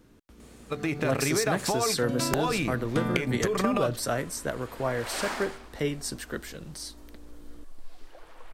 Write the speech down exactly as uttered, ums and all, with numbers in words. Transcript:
LexisNexis services are delivered via two websites that require separate paid subscriptions.